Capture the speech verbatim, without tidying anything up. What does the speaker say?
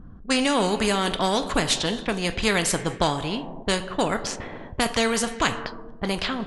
We know beyond all question from the appearance of the body, the corpse, that there was a fight, an encounter.